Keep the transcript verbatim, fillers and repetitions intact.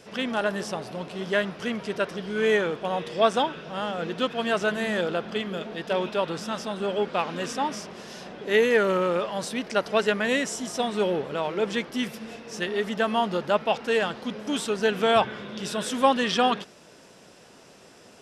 Prime à la naissance, donc il y a une prime qui est attribuée pendant trois ans. Hein. Les deux premières années, la prime est à hauteur de cinq cents euros par naissance. Et euh, ensuite, la troisième année, six cents euros. Alors l'objectif, c'est évidemment d'apporter un coup de pouce aux éleveurs qui sont souvent des gens qui